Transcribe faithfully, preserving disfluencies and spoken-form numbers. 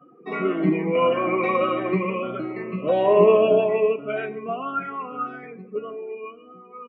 to the world. Open my eyes to the world.